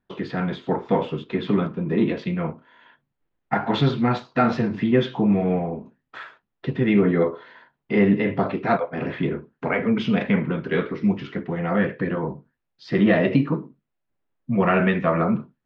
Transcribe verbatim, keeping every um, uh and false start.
que sean esforzosos, que eso lo entendería, sino a cosas más tan sencillas como, ¿qué te digo yo? El empaquetado, me refiero. Por ejemplo, es un ejemplo, entre otros muchos que pueden haber, pero ¿sería ético, moralmente hablando?